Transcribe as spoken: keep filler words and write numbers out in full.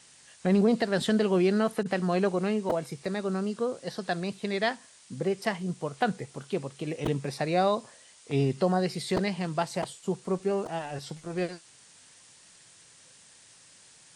no hay ninguna intervención del gobierno frente al modelo económico o al sistema económico, eso también genera brechas importantes. ¿Por qué? Porque el, el empresariado eh, toma decisiones en base a sus propios, a sus propios